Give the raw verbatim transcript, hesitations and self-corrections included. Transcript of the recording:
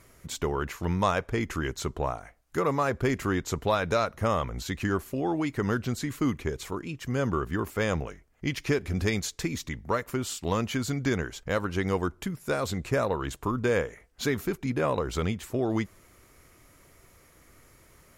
storage from My Patriot Supply. Go to my patriot supply dot com and secure four-week emergency food kits for each member of your family. Each kit contains tasty breakfasts, lunches, and dinners, averaging over two thousand calories per day. Save fifty dollars on each four-week